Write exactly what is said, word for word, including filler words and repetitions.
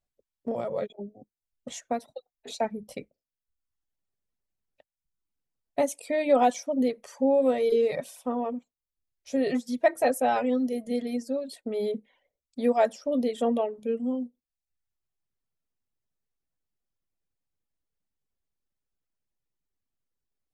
Ouais, ouais, j'avoue. Je suis pas trop dans la charité. Est-ce qu'il y aura toujours des pauvres et enfin, je je dis pas que ça sert à rien d'aider les autres, mais il y aura toujours des gens dans le besoin.